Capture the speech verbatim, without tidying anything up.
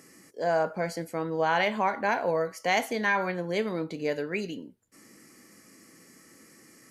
uh, person from loud at heart dot org. Stassi and I were in the living room together reading.